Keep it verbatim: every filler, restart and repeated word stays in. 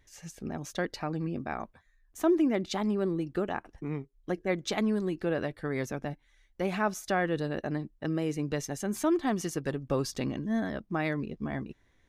And they'll start telling me about something they're genuinely good at. Mm. Like they're genuinely good at their careers, or they, they have started a, an amazing business. And sometimes it's a bit of boasting and eh, admire me, admire me.